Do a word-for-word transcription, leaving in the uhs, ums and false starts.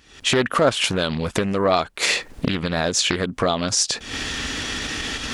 She had crushed them within the rock, even as she had promised.